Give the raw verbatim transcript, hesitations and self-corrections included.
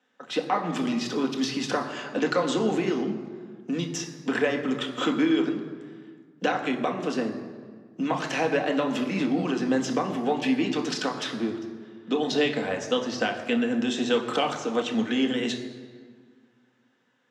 Als je arm verliest, of dat je misschien straf... Er kan zoveel niet begrijpelijk gebeuren. Daar kun je bang voor zijn. Macht hebben en dan verliezen. Hoe, daar zijn mensen bang voor, want wie weet wat er straks gebeurt. De onzekerheid, dat is het eigenlijk. En dus is ook kracht, wat je moet leren is...